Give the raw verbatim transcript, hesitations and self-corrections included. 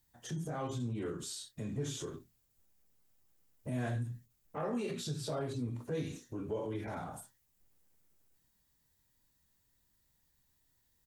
two thousand years in history. And are we exercising faith with what we have?